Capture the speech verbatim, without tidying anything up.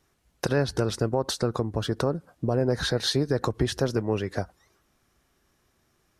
Tres dels nebots del compositor varen exercir de copistes de música.